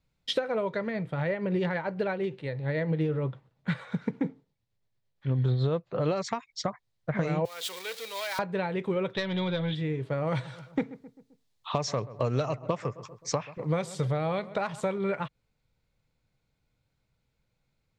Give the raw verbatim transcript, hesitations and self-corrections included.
اشتغل هو كمان، فهيعمل ايه؟ هيعدل عليك يعني، هيعمل ايه الراجل؟ بالظبط. آه، لا صح صح، ده حقيقي. هو شغلته ان هو يعدل عليك ويقول لك تعمل ايه وما تعملش ايه، فهو حصل. آه، لا اتفق، صح. بس فهو انت احسن